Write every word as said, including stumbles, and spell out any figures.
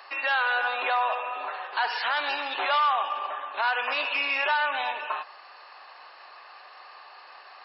دریا از همینجا پر میگیرم